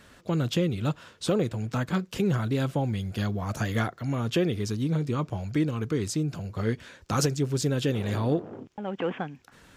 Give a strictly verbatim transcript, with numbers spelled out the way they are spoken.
君啊 Jenny 啦，上嚟同大家傾下呢一方面嘅話題噶。咁啊 Jenny 其實已經喺電話旁邊，我哋不如先同佢打聲招呼先啦。Jenny 你好。Hello 早晨。